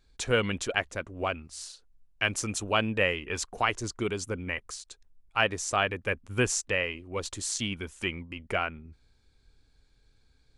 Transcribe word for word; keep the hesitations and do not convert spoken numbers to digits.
determined to act at once. And since one day is quite as good as the next, I decided that this day was to see the thing begun.